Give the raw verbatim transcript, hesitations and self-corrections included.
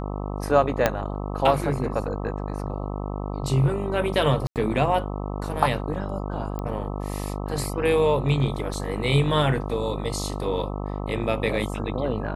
ツアーみたいな川崎とかだったやつですか？自分が見たのは確か浦和かな。や浦和か。あの私それを見に行きましたね。ネイマールとメッシとエムバペがいた時に。